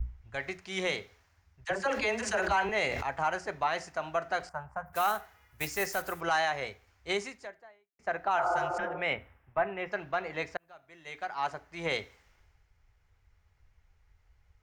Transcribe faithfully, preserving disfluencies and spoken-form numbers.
गठित की है। दरअसल केंद्र सरकार ने अठारह से बाईस सितंबर तक संसद का विशेष सत्र बुलाया है। ऐसी चर्चा है कि सरकार संसद में वन नेशन वन इलेक्शन का बिल लेकर आ सकती है।